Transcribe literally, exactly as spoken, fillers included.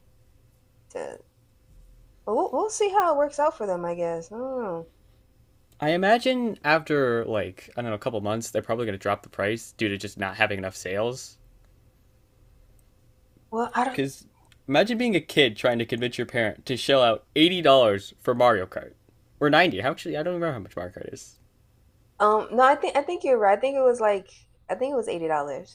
Well, we'll see how it works out for them, I guess. I don't know. I imagine after, like, I don't know, a couple months, they're probably going to drop the price due to just not having enough sales. Well, I don't... Because imagine being a kid trying to convince your parent to shell out eighty dollars for Mario Kart. Or ninety dollars. Actually, I don't remember how much Mario Kart is. Um, no, I think I think you're right. I think it was like, I think it was eighty dollars.